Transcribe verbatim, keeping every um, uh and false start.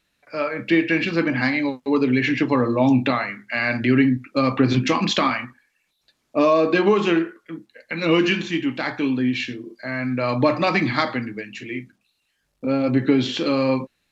uh, tensions have been hanging over the relationship for a long time. And during uh, President Trump's time, uh, there was a, an urgency to tackle the issue, and uh, but nothing happened eventually uh, because uh,